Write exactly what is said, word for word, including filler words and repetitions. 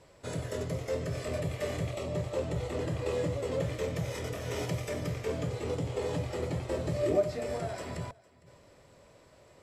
我牵过来。